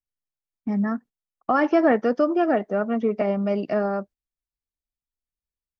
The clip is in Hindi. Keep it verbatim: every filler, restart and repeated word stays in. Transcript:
है ना। और क्या करते हो, तुम क्या करते हो अपने फ्री टाइम में? अ,